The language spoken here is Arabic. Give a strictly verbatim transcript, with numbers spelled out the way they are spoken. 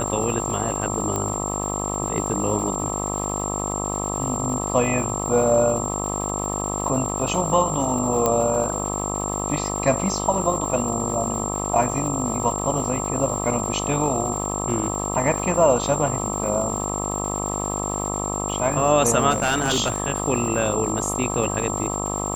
طولت معايا لحد ما لقيت اللي هو مدمن. م- طيب آه، كنت بشوف برضو آه، في كان في صحابي برضو كانوا يعني عايزين يبطلوا زي كده، فكانوا بيشتروا مم. حاجات كده شبه ال مش عارف اه سمعت آه، عنها، مش البخاخ وال... والمستيكة والحاجات دي.